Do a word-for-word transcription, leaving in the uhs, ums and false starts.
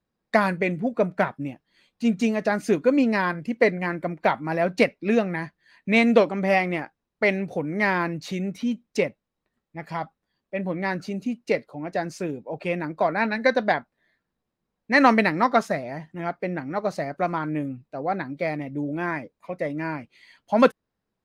การเป็นผู้กำกับเนี่ยจริงๆอาจารย์สืบก็มีงานที่เป็นงานกำกับมาแล้วเจ็ดเรื่องนะเนนโดดกำแพงเนี่ยเป็นผลงานชิ้นที่เจ็ดนะครับเป็นผลงานชิ้นที่เจ็ดของอาจารย์สืบโอเคหนังก่อนหน้านั้นก็จะแบบแน่นอนเป็นหนังนอกกระแสนะครับเป็นหนังนอกกระแสประมาณหนึ่งแต่ว่าหนังแกเนี่ยดูง่ายเข้าใจง่ายพอมา